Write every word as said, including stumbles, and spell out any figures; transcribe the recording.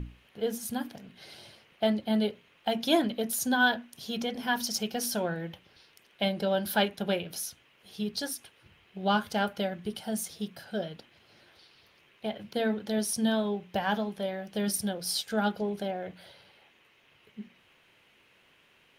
is nothing. And and it again, it's not, he didn't have to take a sword and go and fight the waves. He just walked out there because he could. There, there's no battle there. There's no struggle there.